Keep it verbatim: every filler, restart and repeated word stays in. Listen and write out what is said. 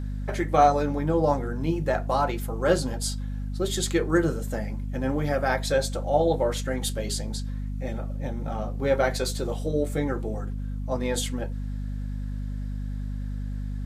Electric violin, we no longer need that body for resonance, so let's just get rid of the thing, and then we have access to all of our string spacings, and, and uh, we have access to the whole fingerboard on the instrument.